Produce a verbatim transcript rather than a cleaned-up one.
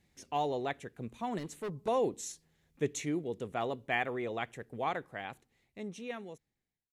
all-electric components for boats. The two will develop battery electric watercraft, and G M will